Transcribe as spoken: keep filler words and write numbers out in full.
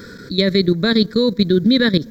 Il y avait du baricot puis du demi-barrique.